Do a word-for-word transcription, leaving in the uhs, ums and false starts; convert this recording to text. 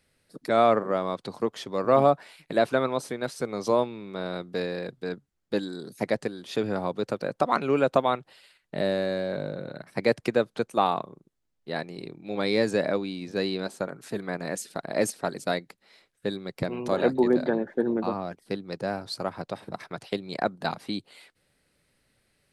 افكار ما بتخرجش براها. الافلام المصري نفس النظام، آه، ب... ب... بالحاجات الشبه هابطه بتاعت طبعا لولا طبعا آه، حاجات كده بتطلع يعني مميزه قوي، زي مثلا فيلم انا اسف اسف على الازعاج. فيلم كان مم، طالع بحبه جدا كده. الفيلم ده. اه الفيلم ده بصراحه تحفه، احمد حلمي ابدع فيه.